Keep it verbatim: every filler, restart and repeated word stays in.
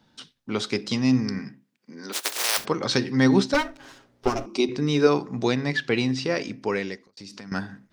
los que tienen los Apple, o sea, me gusta porque he tenido buena experiencia y por el ecosistema.